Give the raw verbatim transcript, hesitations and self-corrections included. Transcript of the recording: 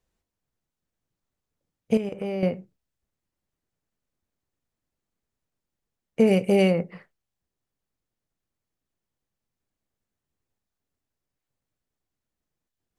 ええ、ええ、ええ、